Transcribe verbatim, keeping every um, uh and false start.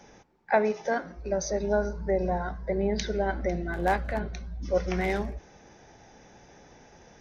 Habita las selvas de la península de Malaca, Borneo.